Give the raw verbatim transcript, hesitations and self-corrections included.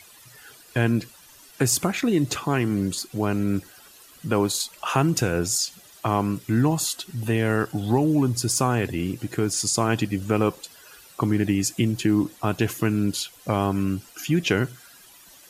And especially in times when those hunters um, lost their role in society because society developed communities into a different um, future,